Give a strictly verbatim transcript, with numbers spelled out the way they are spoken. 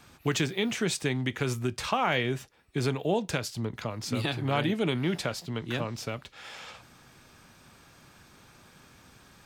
which is interesting because the tithe is an Old Testament concept, yeah, not right. even a New Testament yep. concept.